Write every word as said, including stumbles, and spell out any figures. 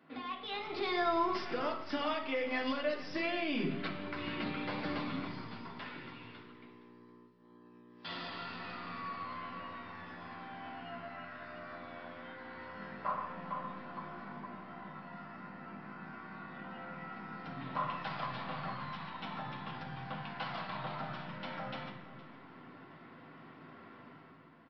Back into... Stop talking and let us see.